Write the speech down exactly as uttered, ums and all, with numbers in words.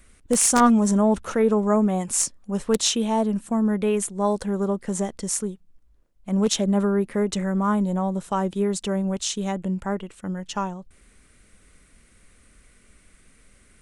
This song was an old cradle romance with which she had in former days lulled her little Cosette to sleep, and which had never recurred to her mind in all the five years during which she had been parted from her child.